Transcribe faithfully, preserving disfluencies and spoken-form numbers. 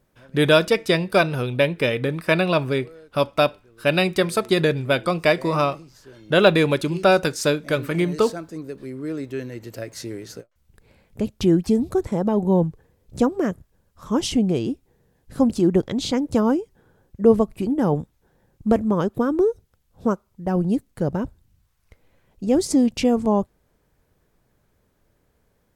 Điều đó chắc chắn có ảnh hưởng đáng kể đến khả năng làm việc, học tập, khả năng chăm sóc gia đình và con cái của họ. Đó là điều mà chúng ta thực sự cần phải nghiêm túc. Các triệu chứng có thể bao gồm chóng mặt, khó suy nghĩ, không chịu được ánh sáng chói, đồ vật chuyển động, mệt mỏi quá mức hoặc đau nhức cơ bắp. Giáo sư Trevor